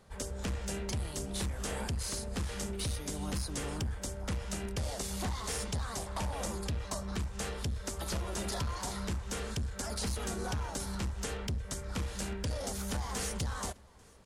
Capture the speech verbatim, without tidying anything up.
Dangerous. You sure you want some more? Live fast, die old. I don't wanna die, I just wanna love. Live fast, die.